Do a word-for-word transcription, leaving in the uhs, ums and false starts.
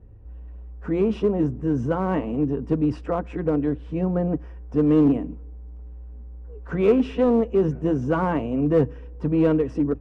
Creation is designed to be structured under human dominion. Creation is designed to be under, see,